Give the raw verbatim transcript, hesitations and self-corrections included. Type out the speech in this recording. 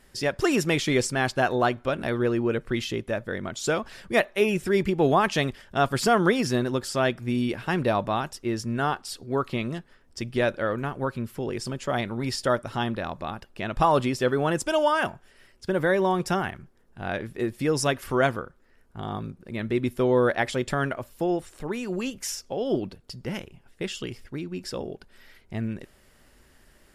So yeah, please make sure you smash that like button. I really would appreciate that very much. So we got eighty-three people watching. Uh, for some reason, it looks like the Heimdall bot is not working together, or not working fully. So I'm going to try and restart the Heimdall bot. Again, apologies to everyone. It's been a while. It's been a very long time. Uh, it, it feels like forever. Um, again, Baby Thor actually turned a full three weeks old today. Officially three weeks old. And